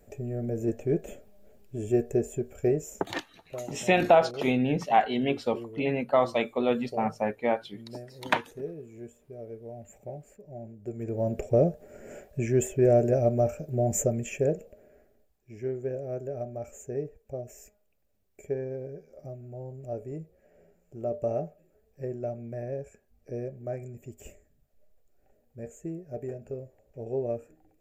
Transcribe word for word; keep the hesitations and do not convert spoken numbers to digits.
Continue mes études. J'étais surprise. The center's trainings are a mix of clinical psychologists and psychiatrists. Je suis arrivé en France en deux mille vingt-trois. Je suis allé à Mar- Mont-Saint-Michel. Je vais aller à Marseille parce que, à mon avis, là-bas, et la mer est magnifique. Merci, à bientôt. Au revoir.